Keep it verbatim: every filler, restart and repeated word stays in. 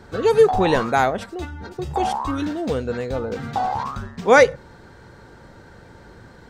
Eu já vi o coelho andar? Eu acho que não. Eu acho que o coelho não anda, né, galera? Oi!